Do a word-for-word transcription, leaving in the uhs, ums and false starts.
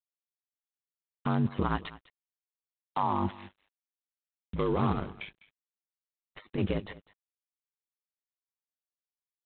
Onslaught. Off. Barrage. Spigot.